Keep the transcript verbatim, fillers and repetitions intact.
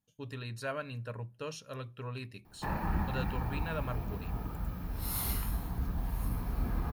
utilitzaven interruptors electrolítics o de turbina de mercuri.